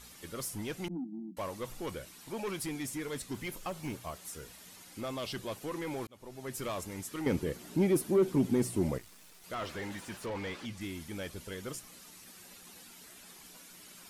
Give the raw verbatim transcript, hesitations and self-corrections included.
Трейдерс нет минимального порога входа. Вы можете инвестировать, купив одну акцию. На нашей платформе можно пробовать разные инструменты, не рискуя крупной суммой. Каждая инвестиционная идея United Traders